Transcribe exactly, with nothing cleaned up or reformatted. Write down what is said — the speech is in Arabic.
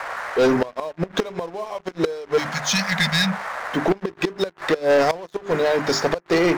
الم... آه، ممكن المروحه في ال- في الشقه كمان تكون بتجيب لك آه، هواء سخن، يعني انت استفدت ايه؟